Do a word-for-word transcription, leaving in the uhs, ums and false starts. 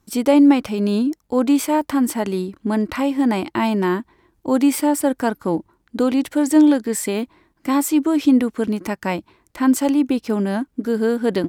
जिदाइन मायथाइनि अडिशा थानसालि मोनथाइ होनाय आइना अडिशा सोरखारखौ दलितफोरजों लोगोसे गासैबो हिन्दुफोरनि थाखाय थानसालि बेखेवनो गोहो होदों।